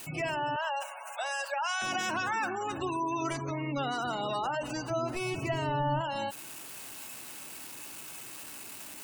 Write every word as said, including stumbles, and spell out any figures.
क्या मैं जा रहा हूँ दूर, तुम आवाज दोगी क्या?